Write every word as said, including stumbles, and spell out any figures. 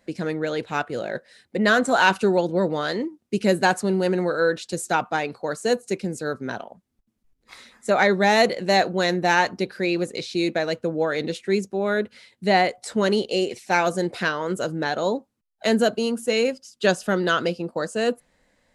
becoming really popular, but not until after World War One, because that's when women were urged to stop buying corsets to conserve metal. So I read that when that decree was issued by like the War Industries Board, that twenty-eight thousand pounds of metal ends up being saved just from not making corsets.